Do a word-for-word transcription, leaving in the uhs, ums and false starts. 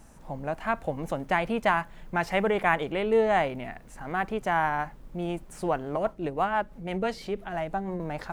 ผมแล้วถ้าผมสนใจที่จะมาใช้บริการอีกเรื่อยๆเนี่ยสามารถที่จะมีส่วนลดหรือว่า membership อะไรบ้างไหมครับ